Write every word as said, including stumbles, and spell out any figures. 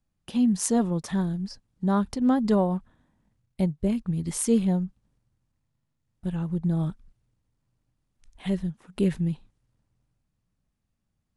came several times, knocked at my door, and begged me to see him, but I would not. Heaven forgive me.